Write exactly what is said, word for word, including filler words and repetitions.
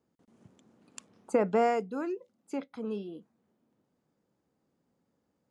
تبادل تقني